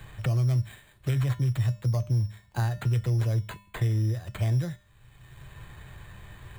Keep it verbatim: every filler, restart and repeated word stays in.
done on them. They just need to hit the button uh, to get those out to uh, tender.